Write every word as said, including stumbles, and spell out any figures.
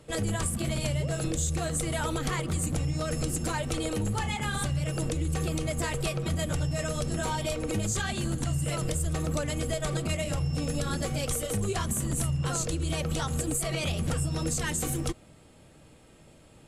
Hadi rastgele yere dönmüş gözleri ama herkesi görüyor gözü kalbinin bu kolera. Severek o gülü dikenine terk etmeden ona göre odur alem güneş ay yıldız. Rap ve sanımı koloniden ona göre yok dünyada tek söz uyaksız. Aşk gibi rap yaptım severek kazılmamış her sözüm.